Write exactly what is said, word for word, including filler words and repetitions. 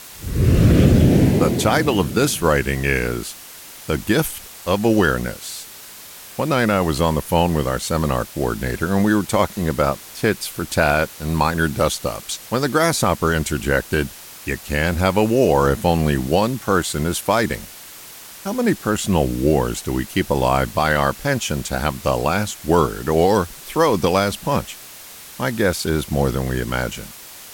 The title of this writing is The Gift of Awareness. One night I was on the phone with our seminar coordinator and we were talking about tits for tat and minor dust-ups when the grasshopper interjected, "You can't have a war if only one person is fighting." How many personal wars do we keep alive by our penchant to have the last word or throw the last punch? My guess is more than we imagine.